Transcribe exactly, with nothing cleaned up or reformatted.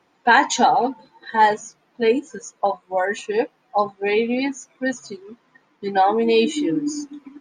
Patchogue has places of worship of various Christian denominations.